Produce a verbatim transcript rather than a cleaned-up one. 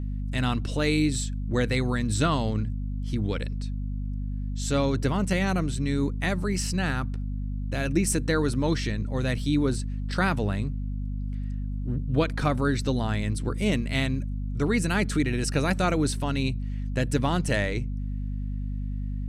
And on plays where they were in zone, he wouldn't. So Davante Adams knew every snap that at least that there was motion or that he was traveling, what coverage the Lions were in. And the reason I tweeted it is because I thought it was funny that Davante